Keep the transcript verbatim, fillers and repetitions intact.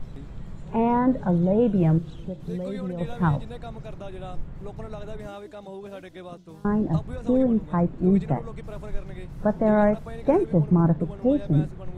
and a labium with labial pouch. Line of ceiling type insects, but there are extensive modifications